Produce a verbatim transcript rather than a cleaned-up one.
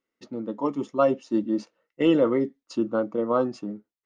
nende kodus Leipzigis, eile võitsid nad revanši.